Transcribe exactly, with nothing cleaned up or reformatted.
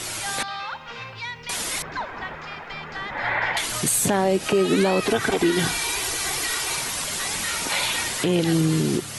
Sabe que la otra Karina, el,